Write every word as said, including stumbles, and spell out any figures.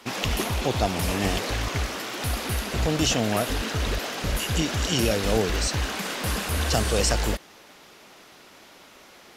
おったもんでね、コンディションはいい、いいアユが多いです。ちゃんと餌食う。